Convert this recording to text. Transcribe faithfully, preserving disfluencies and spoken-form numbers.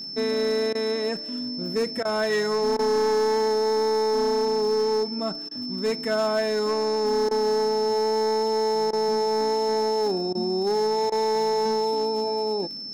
וכיום וכיום